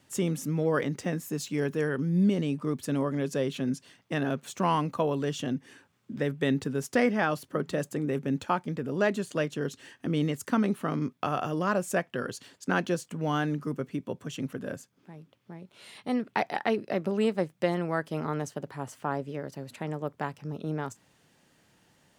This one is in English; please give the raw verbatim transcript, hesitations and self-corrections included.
seems more intense this year. There are many groups and organizations in a strong coalition. They've been to the State House protesting. They've been talking to the legislatures. I mean, it's coming from a, a lot of sectors. It's not just one group of people pushing for this. Right, right. And I, I, I believe I've been working on this for the past five years. I was trying to look back at my emails.